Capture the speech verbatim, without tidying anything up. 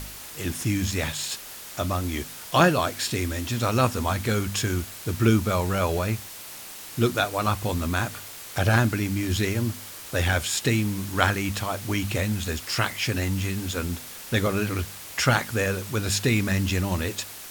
enthusiasts among you. I like steam engines, I love them. I go to the Bluebell Railway, look that one up on the map. At Amberley Museum, they have steam rally type weekends. There's traction engines and they've got a little track there with a steam engine on it.